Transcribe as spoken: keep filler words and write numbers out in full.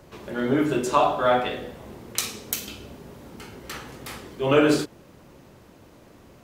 and remove the top bracket. You'll notice